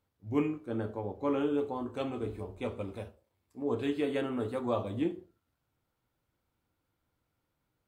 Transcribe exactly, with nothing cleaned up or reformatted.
bun kana ko ko le ko kam na ga chok ke pal ka mo te che yan no che gwa ga ji